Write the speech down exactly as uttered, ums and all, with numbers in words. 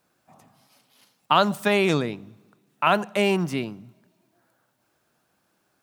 unfailing, unending,